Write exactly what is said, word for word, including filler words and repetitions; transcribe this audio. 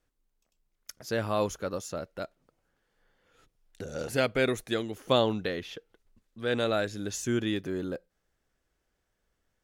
se hauska tossa, että sehän perusti jonkun foundation venäläisille syrjityille